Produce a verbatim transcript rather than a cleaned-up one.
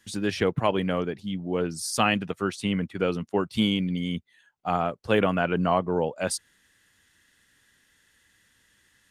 of this show probably know that he was signed to the first team in two thousand fourteen, and he uh, played on that inaugural S.